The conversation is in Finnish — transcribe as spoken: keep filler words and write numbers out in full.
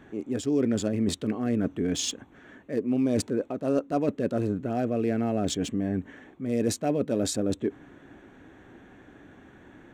ja suurin osa ihmisistä on aina työssä. Et mun mielestä tavoitteet asetetaan aivan liian alas, jos me ei, me ei edes tavoitella sellaista